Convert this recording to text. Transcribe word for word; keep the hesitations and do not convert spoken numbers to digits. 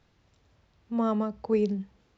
mama queen